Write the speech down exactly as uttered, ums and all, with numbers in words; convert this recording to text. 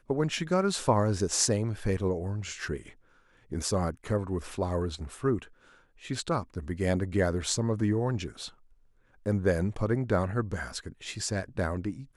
But when she got as far as that same fatal orange tree, inside covered with flowers and fruit, she stopped and began to gather some of the oranges. And then, putting down her basket, she sat down to eat